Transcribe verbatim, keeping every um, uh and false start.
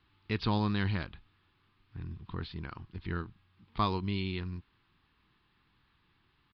It's all in their head. And, of course, you know, if you follow me and